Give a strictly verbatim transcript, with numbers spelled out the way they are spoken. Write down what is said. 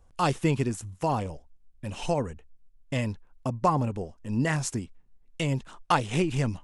I think it is vile and horrid and abominable and nasty, and I hate him.